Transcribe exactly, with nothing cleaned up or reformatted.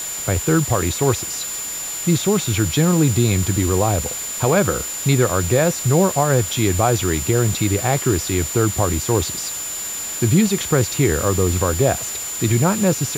by third-party sources. These sources are generally deemed to be reliable. However, neither our guests nor R F G Advisory guarantee the accuracy of third-party sources. The views expressed here are those of our guest. They do not necessarily